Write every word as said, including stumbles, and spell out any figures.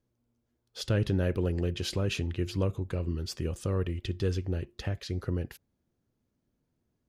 State enabling legislation gives local governments the authority to designate tax increment